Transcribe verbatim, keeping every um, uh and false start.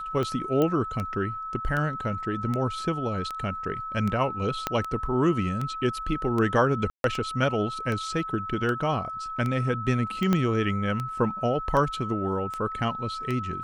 was the older country, the parent country, the more civilized country, and doubtless, like the Peruvians, its people regarded the precious metals as sacred to their gods, and they had been accumulating them from all parts of the world for countless ages.